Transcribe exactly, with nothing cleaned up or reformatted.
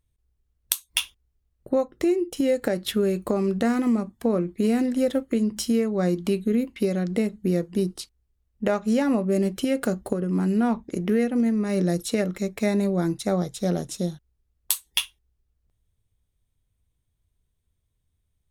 Kwok tin tye ka cwer i kom dano mapol pien lyeto piny tye wa i digri pyeradek wiye abic dok yamo bene tye ka kodo manok i dwiro me mail acel keken i wang cawa acel acel.